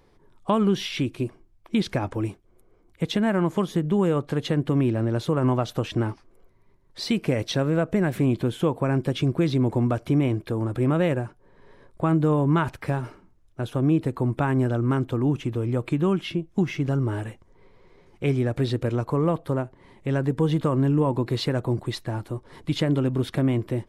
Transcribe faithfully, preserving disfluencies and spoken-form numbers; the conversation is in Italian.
Ollus Shiki, gli scapoli, e ce n'erano forse due o trecentomila nella sola Novastochna. Siketch aveva appena finito il suo quarantacinquesimo combattimento una primavera, quando Matka, la sua mite compagna dal manto lucido e gli occhi dolci, uscì dal mare. Egli la prese per la collottola e la depositò nel luogo che si era conquistato, dicendole bruscamente: